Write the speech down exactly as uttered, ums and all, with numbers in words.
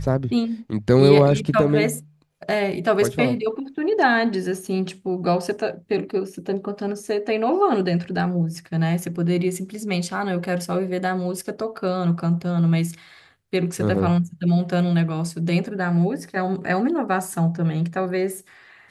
sabe? Sim. Então eu E, acho e que também. talvez, é, e talvez Pode falar. perder oportunidades, assim, tipo, igual você tá, pelo que você tá me contando, você tá inovando dentro da música, né? Você poderia simplesmente, ah, não, eu quero só viver da música tocando, cantando, mas pelo que você tá Aham. falando, você tá montando um negócio dentro da música, é, um- é uma inovação também, que talvez